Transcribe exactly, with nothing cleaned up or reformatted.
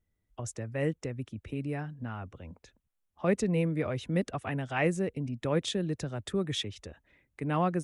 aus der Welt der Wikipedia nahebringt. Heute nehmen wir euch mit auf eine Reise in die deutsche Literaturgeschichte, genauer gesagt